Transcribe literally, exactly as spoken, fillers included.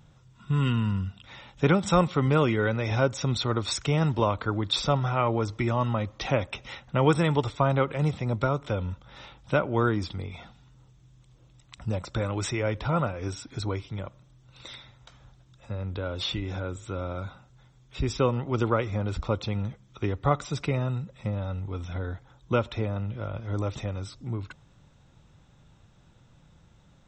Hmm. They don't sound familiar, and they had some sort of scan blocker which somehow was beyond my tech, and I wasn't able to find out anything about them. That worries me. Next panel, we see Aitana is, is waking up. And uh, she has, uh, she's still with her right hand is clutching the Aproxiscan, and with her left hand, uh, her left hand is moved.